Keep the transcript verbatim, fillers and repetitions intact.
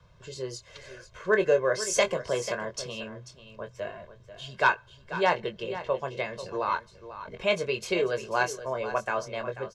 which is pretty good. We're second place on our team with the. He got he had a good game. twelve hundred damage is a lot. And the Panzer V two is less, only one thousand damage, but